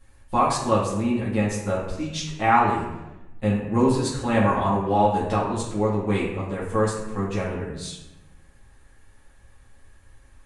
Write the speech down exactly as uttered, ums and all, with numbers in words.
Foxgloves lean against the pleached alley, and roses clamber on a wall that doubtless bore the weight of their first progenitors.